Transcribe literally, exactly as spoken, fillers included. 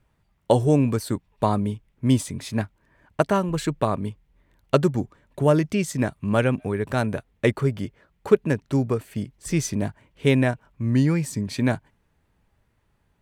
ꯑꯍꯣꯡꯕꯁꯨ ꯄꯥꯝꯃꯤ ꯃꯤꯁꯤꯡꯁꯤꯅ ꯑꯇꯥꯡꯕꯁꯨ ꯄꯥꯝꯃꯤ ꯑꯗꯨꯕꯨ ꯀ꯭ꯋꯥꯂꯤꯇꯤꯁꯤꯅ ꯃꯔꯝ ꯑꯣꯏꯔꯀꯥꯟꯗ ꯑꯩꯈꯣꯏꯒꯤ ꯈꯨꯠꯅ ꯇꯨꯕ ꯐꯤ ꯁꯤꯁꯤꯅ ꯍꯦꯟꯅ ꯃꯤꯑꯣꯏꯁꯤꯡꯁꯤꯅ